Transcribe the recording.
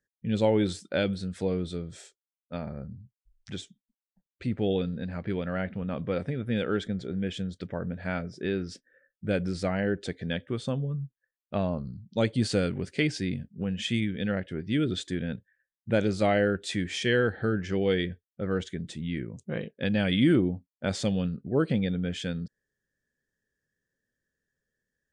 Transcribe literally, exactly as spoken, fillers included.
you know, there's always ebbs and flows of uh, just people and, and how people interact and whatnot. But I think the thing that Erskine's admissions department has is that desire to connect with someone. Um, like you said with Casey, when she interacted with you as a student, that desire to share her joy of Erskine to you. Right. And now you, as someone working in admissions,